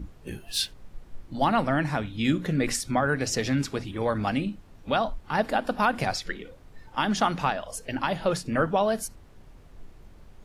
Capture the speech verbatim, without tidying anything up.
news. Want to learn how you can make smarter decisions with your money? Well, I've got the podcast for you. I'm Sean Pyles, and I host NerdWallet's